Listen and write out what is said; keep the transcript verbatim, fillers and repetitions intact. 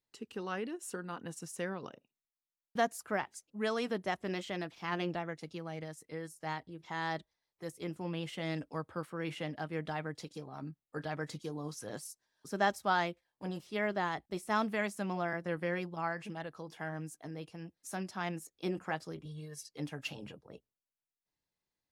diverticulitis or not necessarily? That's correct. Really, the definition of having diverticulitis is that you've had this inflammation or perforation of your diverticulum or diverticulosis. So that's why when you hear that, they sound very similar. They're very large medical terms, and they can sometimes incorrectly be used interchangeably.